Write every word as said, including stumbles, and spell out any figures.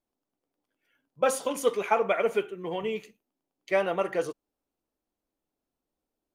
بس خلصت الحرب عرفت انه هونيك كان مركز